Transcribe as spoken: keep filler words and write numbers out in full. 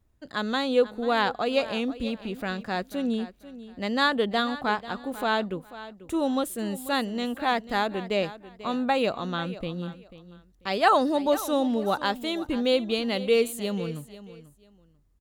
Amanyɔkuo a ɔyɛ N P P Francatoni Nana Addo Dankwa Akufo-Addo tuu mu sensan ne nkrataa do dɛ ɔmbɛyɛ ɔmampanyin. Ayɛ wo ho bosom mu wɔ afe mpem abien na aduosia mu no.